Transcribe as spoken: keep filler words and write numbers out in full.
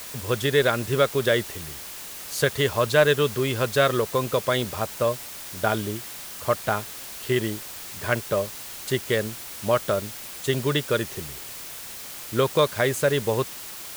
भोजिरे रांधिबाकू जाइथिली सेठी हजारेरु दुई हजार लोकंक पई भात डाली खटा खीरी घांट चिकेन मटन चिंगुड़ी करिथिली लोक खाइसारी बहुत